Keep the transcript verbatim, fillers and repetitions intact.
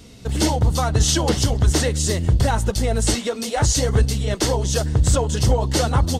The flow providing short jurisdiction. Past the panacea, me, I share in the ambrosia. Soldier draw a gun, I pull